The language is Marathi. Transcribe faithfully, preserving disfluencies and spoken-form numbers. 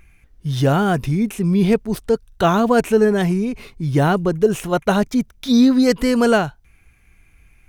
याआधीच मी हे पुस्तक का वाचलं नाही याबद्दल स्वतःची कीव येतेय मला.